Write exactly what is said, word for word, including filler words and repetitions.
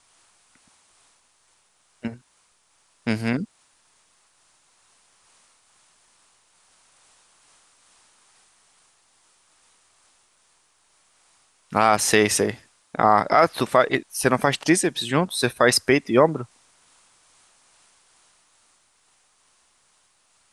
Hum. Uhum. Ah, sei, sei. Ah, ah, tu faz, você não faz tríceps junto? Você faz peito e ombro?